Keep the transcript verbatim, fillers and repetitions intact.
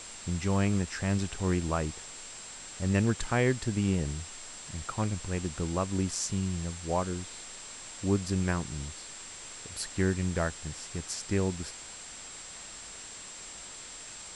enjoying the transitory light, and then retired to the inn and contemplated the lovely scene of waters, woods, and mountains, obscured in darkness, yet still dis-